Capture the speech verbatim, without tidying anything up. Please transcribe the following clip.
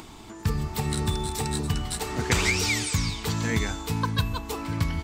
Okay. There you go.